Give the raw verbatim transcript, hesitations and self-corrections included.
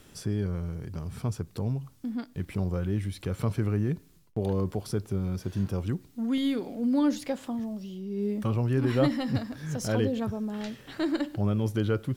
c'est euh, eh ben, fin septembre, mm-hmm. et puis on va aller jusqu'à fin février pour, euh, pour cette, euh, cette interview. Oui, au moins jusqu'à fin janvier. Fin janvier déjà. Ça sera Allez. déjà pas mal. On annonce déjà tout,